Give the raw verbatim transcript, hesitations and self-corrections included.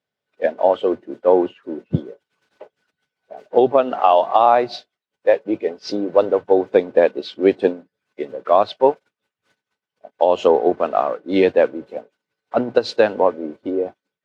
and also to those who hear. And open our eyes that we can see wonderful things that is written in the gospel. And also open our ear that we can understand what we hear